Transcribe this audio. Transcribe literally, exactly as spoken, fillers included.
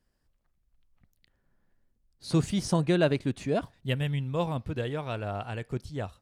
Sophie s'engueule avec le tueur. Il y a même une mort un peu d'ailleurs à la, à la Cotillard.